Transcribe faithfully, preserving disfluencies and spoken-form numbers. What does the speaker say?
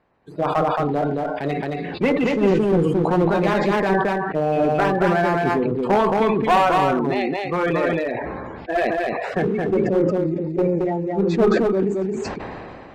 Hani, hani ne düşünüyorsun konuda gerçekten e, ben de merak ediyorum. Torpil var mı? Ne? ne? Böyle öyle. Evet. Evet. Çok çok çok çok